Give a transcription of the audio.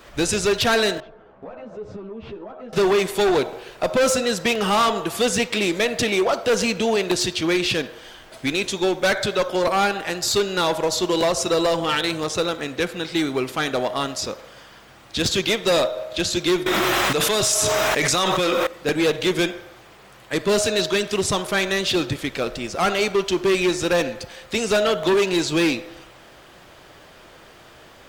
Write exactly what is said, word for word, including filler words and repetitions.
This is a challenge. What is the solution? What is the way forward? A person is being harmed physically, mentally. What does he do in this situation? We need to go back to the Quran and Sunnah of Rasulullah sallallahu alaihi wasallam, and definitely we will find our answer. Just to give the just to give the first example that we had given, a person is going through some financial difficulties, unable to pay his rent. Things are not going his way.